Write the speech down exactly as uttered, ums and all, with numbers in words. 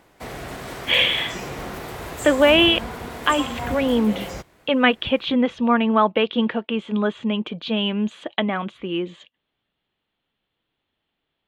The way I screamed in my kitchen this morning while baking cookies and listening to James announce these.